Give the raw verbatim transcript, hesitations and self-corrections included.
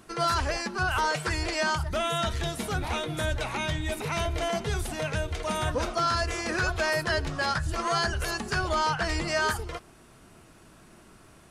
ما هي بعادية باخص محمد حي محمد وسعد طال وطاريه بين الناس والعز راعية.